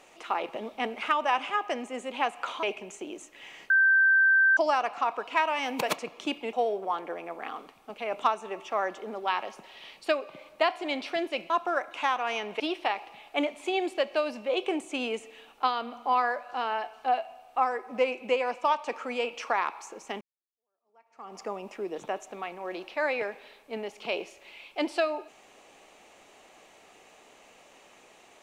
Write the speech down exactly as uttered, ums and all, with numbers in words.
type. And, and how that happens is it has vacancies. Pull out a copper cation, but to keep the hole wandering around, okay, a positive charge in the lattice. So that's an intrinsic copper cation defect, and it seems that those vacancies um, are, uh, uh, are they, they are thought to create traps, essentially, for electrons going through this. That's the minority carrier in this case. And so